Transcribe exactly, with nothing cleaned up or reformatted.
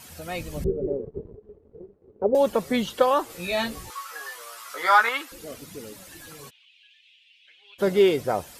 Samay ko mo. Amo to fish to? Iyan. Ayani? Tagi isa.